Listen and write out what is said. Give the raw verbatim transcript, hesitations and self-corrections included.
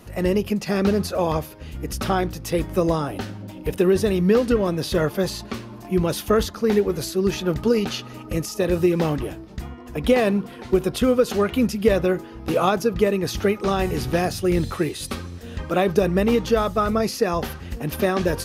and any contaminants off, it's time to tape the line. If there is any mildew on the surface, you must first clean it with a solution of bleach instead of the ammonia. Again, with the two of us working together, the odds of getting a straight line is vastly increased. But I've done many a job by myself and found that